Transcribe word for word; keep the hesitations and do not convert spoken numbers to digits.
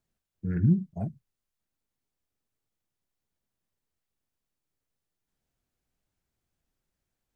Mhm, ouais.